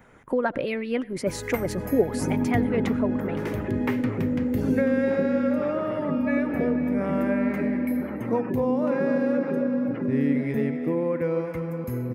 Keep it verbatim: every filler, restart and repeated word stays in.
Call up Ariel, who's as strong as a horse, and tell her to hold me. Nếu, nếu một ngày không có em thì niềm cô đơn